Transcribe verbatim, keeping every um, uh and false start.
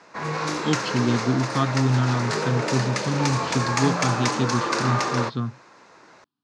Oczy jego upadły na lampkę podrzuconą przy zwłokach jakiegoś Francuza.